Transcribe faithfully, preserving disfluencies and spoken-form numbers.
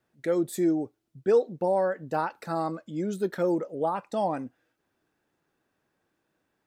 go to built bar dot com, use the code LOCKEDON.